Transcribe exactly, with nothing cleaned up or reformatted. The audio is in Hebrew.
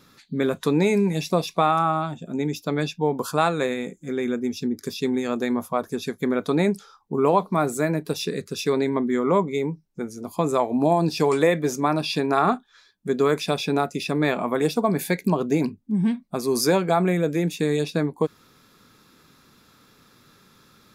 מלטונין יש לו השפעה, אני משתמש בו בכלל לילדים שמתקשים להירדם עם הפרעת קשב, כי מלטונין הוא לא רק מאזן את, הש, את השעונים הביולוגיים, זה נכון, זה ההורמון שעולה בזמן השינה, ודואג שהשינה תישמר, אבל יש לו גם אפקט מרדים, mm-hmm. אז הוא עוזר גם לילדים שיש להם